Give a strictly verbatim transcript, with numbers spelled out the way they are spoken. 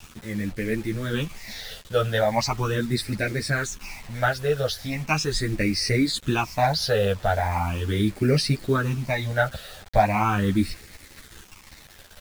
en el P veintinueve, donde vamos a poder disfrutar de esas más de doscientas sesenta y seis plazas eh, para eh, vehículos y cuarenta y una para eh, bici.